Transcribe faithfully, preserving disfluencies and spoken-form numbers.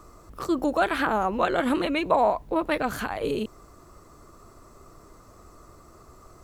คือกูก็ถามว่าแล้วทำไมไม่บอกว่าไปกับใคร